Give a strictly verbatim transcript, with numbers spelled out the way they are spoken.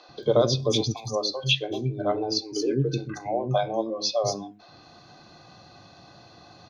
Избираться посредством голосов членов Генеральной Ассамблеи путем прямого тайного голосования.